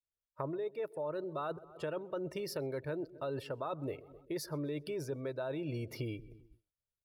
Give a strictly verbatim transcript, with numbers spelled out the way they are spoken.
हमले के फौरन बाद चरमपंथी संगठन अल-शबाब ने इस हमले की जिम्मेदारी ली थी।